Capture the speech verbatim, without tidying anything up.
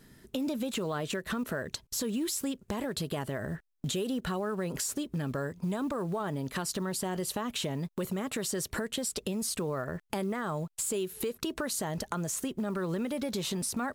Individualize your comfort so you sleep better together. J D Power ranks Sleep Number number one in customer satisfaction with mattresses purchased in-store. And now, save fifty percent on the Sleep Number limited edition Smart